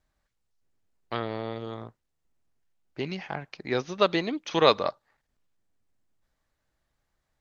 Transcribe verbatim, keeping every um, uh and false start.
Ee, beni herkes yazı da benim, tura da.